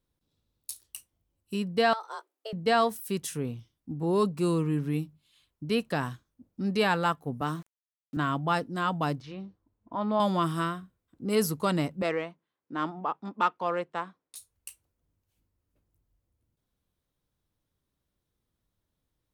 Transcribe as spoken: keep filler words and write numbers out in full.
Eid al-Fitr bụ oge oriri dịka ndị Alakụba na-agbaji ọnụ ọnwa ha na-ezukọ n'ekpere na mkpakọrịta.